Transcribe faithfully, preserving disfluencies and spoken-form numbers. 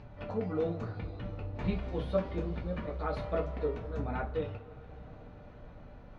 खूब लोग दीप उत्सव के रूप में, प्रकाश पर्व के रूप में मनाते हैं।